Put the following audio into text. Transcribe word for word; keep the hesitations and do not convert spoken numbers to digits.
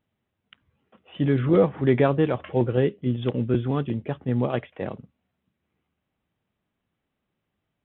Si le joueur voulait garder leurs progrès, ils auront besoin d'une carte mémoire externe.